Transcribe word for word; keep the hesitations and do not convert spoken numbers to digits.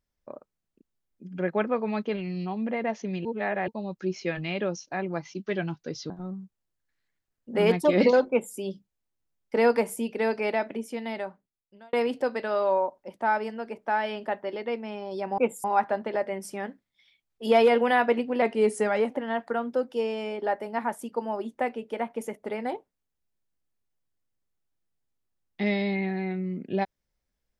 Recuerdo como que el nombre era similar a como prisioneros, algo así, pero no estoy seguro. No, De nada hecho, que ver. creo que sí. Creo que sí, creo que era Prisionero. No lo he visto, pero estaba viendo que estaba en cartelera y me llamó bastante la atención. ¿Y hay alguna película que se vaya a estrenar pronto que la tengas así como vista, que quieras que se estrene? Em, la